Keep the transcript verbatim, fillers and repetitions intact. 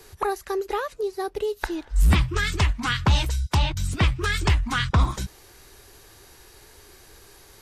Роскомздрав не запретит.